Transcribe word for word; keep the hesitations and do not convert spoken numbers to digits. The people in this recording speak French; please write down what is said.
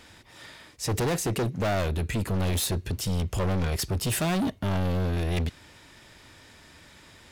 C'est-à-dire que c'est quel... bah, depuis qu'on a eu ce petit problème avec Spotify, euh, et bien